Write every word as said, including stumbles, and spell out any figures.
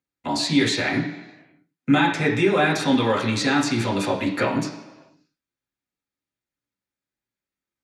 leveranciers zijn? Maakt het deel uit van de organisatie van de fabrikant?